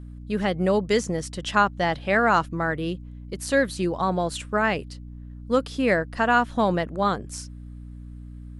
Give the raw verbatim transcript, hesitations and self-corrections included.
You had no business to chop that hair off, Marty. It serves you almost right. Look here, cut off home at once.